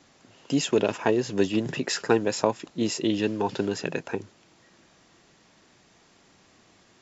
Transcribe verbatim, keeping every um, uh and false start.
these were the highest virgin peaks climbed by Southeast Asian mountaineers at that time.